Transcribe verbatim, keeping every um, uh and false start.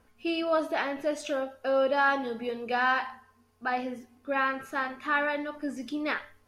He was the ancestor of Oda Nobunaga by his grandson Taira no Kazukina.